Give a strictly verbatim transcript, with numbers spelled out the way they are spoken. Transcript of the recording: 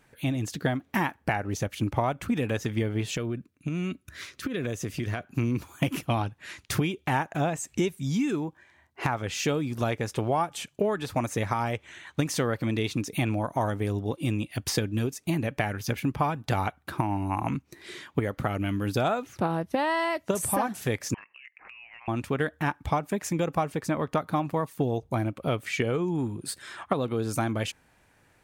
and Instagram at Bad Reception Pod. Tweet at us if you have a show with. Mm, tweet at us if you'd have. Mm, my God. Tweet at us if you have a show you'd like us to watch or just want to say hi. Links to our recommendations and more are available in the episode notes and at bad reception pod dot com. We are proud members of Podfix. The Podfix on Twitter at Podfix, and go to podfix network dot com for a full lineup of shows. Our logo is designed by